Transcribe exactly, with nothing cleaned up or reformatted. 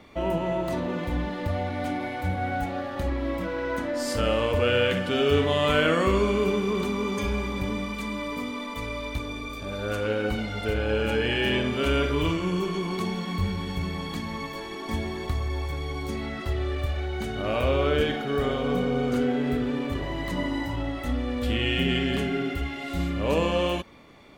So back to my room, and there in the gloom I cried tears of